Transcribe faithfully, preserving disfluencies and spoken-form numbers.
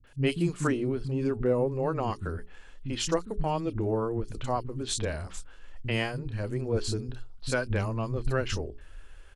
Making free with neither bell nor knocker, he struck upon the door with the top of his staff, and, having listened, sat down on the threshold.